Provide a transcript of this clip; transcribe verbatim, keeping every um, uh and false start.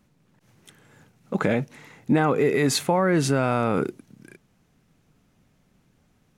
Okay. Now, as far as uh,